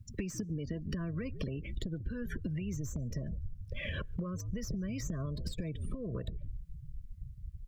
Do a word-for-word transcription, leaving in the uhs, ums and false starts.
be submitted directly to the Perth Visa Centre. Whilst this may sound straightforward,